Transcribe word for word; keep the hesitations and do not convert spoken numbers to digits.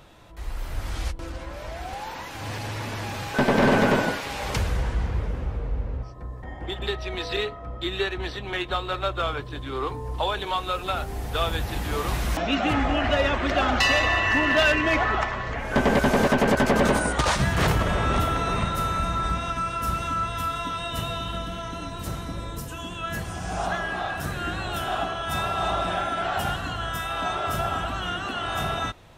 Milletimizi illerimizin meydanlarına davet ediyorum. Havalimanlarına davet ediyorum. Bizim burada yapacağımız şey burada ölmektir.